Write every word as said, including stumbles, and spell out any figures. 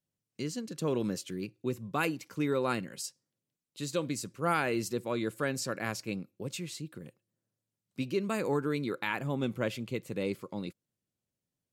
isn't a total mystery with Bite clear aligners. Just don't be surprised if all your friends start asking, what's your secret? Begin by ordering your at-home impression kit today for only